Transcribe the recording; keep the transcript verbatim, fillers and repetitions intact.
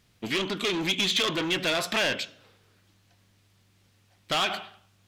Mówi on tylko i mówi, idźcie ode mnie teraz precz. Tak?